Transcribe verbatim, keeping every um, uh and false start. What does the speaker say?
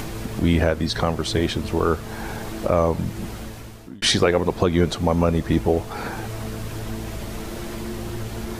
we had these conversations where um, she's like, I'm going to plug you into my money people.